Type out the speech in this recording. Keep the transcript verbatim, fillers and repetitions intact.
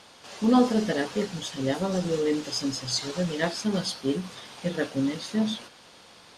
Una altra teràpia aconsellava la violenta sensació de mirar-se a l'espill i reconèixer-s